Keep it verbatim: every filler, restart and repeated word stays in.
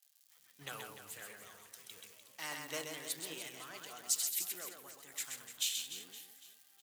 know very well what they're doing. And then there's me, and my job is to figure out what they're trying to achieve